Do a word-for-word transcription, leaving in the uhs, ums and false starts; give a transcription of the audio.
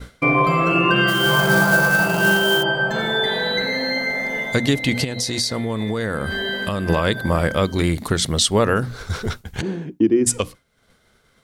A gift you can't see someone wear, unlike my ugly Christmas sweater. It is, of